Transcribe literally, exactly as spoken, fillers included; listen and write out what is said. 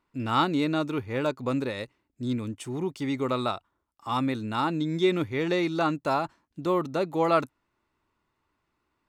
ನಾನ್ ಏನಾದ್ರೂ ಹೇಳಕ್ ಬಂದ್ರೆ ನೀನೊಂಚೂರೂ ಕಿವಿಗೊಡಲ್ಲ, ಆಮೇಲ್ ನಾನ್ ನಿಂಗೇನು ಹೇಳೇ ಇಲ್ಲ ಅಂತ ದೊಡ್ದಾಗ್ ಗೋಳಾಡ್ತೀಯ.